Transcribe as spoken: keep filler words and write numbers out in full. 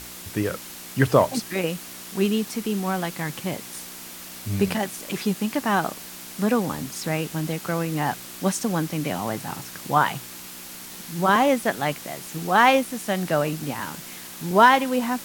Thea, your thoughts? I agree. We need to be more like our kids. Mm. Because if you think about little ones, right, when they're growing up, what's the one thing they always ask? Why? Why is it like this? Why is the sun going down? Why do we have